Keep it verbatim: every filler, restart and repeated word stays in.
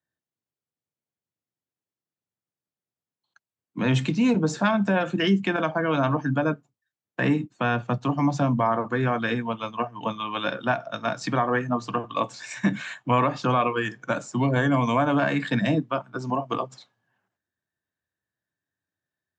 مش كتير، بس فاهم انت في العيد كده لو حاجه ولا هنروح البلد فايه ف- فتروحوا مثلا بعربيه ولا ايه، ولا نروح ولا ولا لا لا سيب العربيه هنا بس نروح بالقطر. ما اروحش بالعربيه، لا سيبوها هنا، وانا بقى ايه خناقات بقى لازم اروح بالقطر.